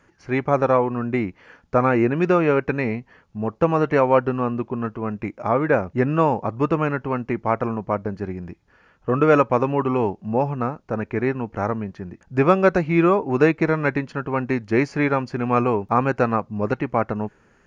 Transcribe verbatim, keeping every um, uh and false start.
శ్రీపాదరావు నుండి తన ఎనిమిదవ ఏటనే మొట్టమొదటి అవార్డును అందుకున్నటువంటి ఆవిడ ఎన్నో అద్భుతమైనటువంటి పాటలను పాడడం జరిగింది. రెండు వేల పదమూడులో మోహన తన కెరీర్ను ప్రారంభించింది. దివంగత హీరో ఉదయ్ కిరణ్ నటించినటువంటి జై శ్రీరామ్ సినిమాలో ఆమె తన మొదటి పాటను